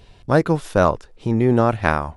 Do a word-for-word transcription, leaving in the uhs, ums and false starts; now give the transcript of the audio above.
Michael felt, he knew not how,